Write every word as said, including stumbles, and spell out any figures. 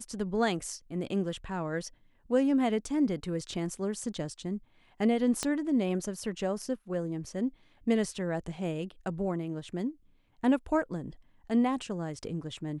to the blanks in the English powers, William had attended to his Chancellor's suggestion and had inserted the names of Sir Joseph Williamson, minister at The Hague, a born Englishman, and of Portland, a naturalized Englishman,